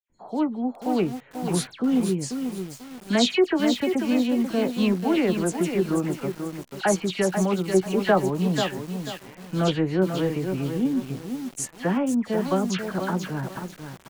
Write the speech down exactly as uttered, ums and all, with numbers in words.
Глухой, густой лес. Насчитывает эта деревенька не более двадцати домиков, а сейчас, может быть, и того меньше. Но живет в этой деревеньке старенькая бабушка Агата.